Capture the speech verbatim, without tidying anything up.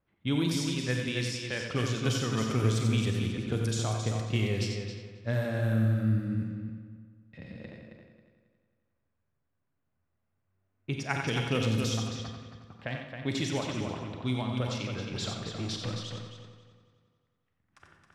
you will see that this uh, closes, the server closes immediately because the socket is um, uh, it's actually closing the socket, okay? Which is what we want. We want to achieve that the socket is closed.